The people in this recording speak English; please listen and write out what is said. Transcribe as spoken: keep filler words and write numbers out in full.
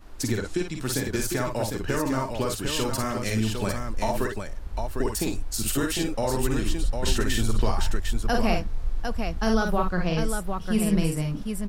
to get a fifty percent discount off the Paramount Plus with Showtime annual plan. Offer fourteen. Subscription auto-renews. Restrictions apply. Okay. Okay. I love Walker Hayes. I love Walker Hayes. He's amazing. He's